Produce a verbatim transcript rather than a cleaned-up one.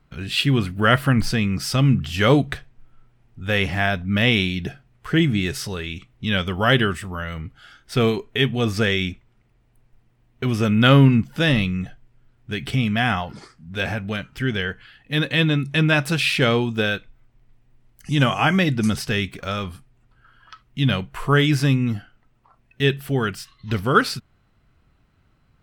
she was referencing some joke they had made previously, you know, the writer's room. So it was a, it was a known thing that came out that had went through there. And, and, and that's a show that, you know, I made the mistake of, you know, praising it for its diversity.